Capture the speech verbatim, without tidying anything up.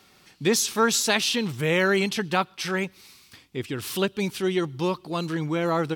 This first session, very introductory. If you're flipping through your book, wondering where are the